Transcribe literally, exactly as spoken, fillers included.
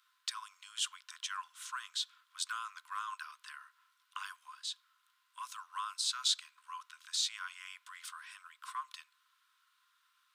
telling Newsweek that General Franks was not on the ground out there. I was. Author Ron Susskind wrote that the C I A briefer Henry Crumpton